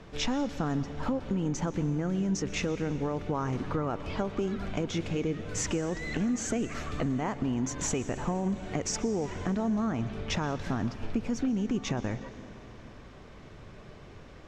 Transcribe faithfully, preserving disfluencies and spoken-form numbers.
Child Fund HOPE means helping millions of children worldwide grow up healthy, educated, skilled, and safe. And that means safe at home, at school, and online. Child Fund, because we need each other.